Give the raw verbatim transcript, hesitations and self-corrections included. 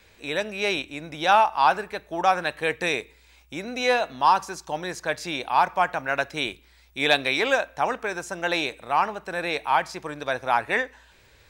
இலங்கையை இந்தியா ஆதரிக்கக்கூடாது என கேட்டு இந்திய மார்க்சிஸ்ட் கம்யூனிஸ்ட் கட்சி ஆர்ப்பாட்டம் நடத்தி இலங்கையில் தமிழ் பிரதேசங்களை இராணுவத்தினரே ஆட்சி புரிந்து வருகிறார்கள்.